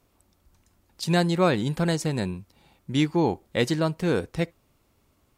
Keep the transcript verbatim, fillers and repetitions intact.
지난 일월 인터넷에는 미국 애즐런트 텍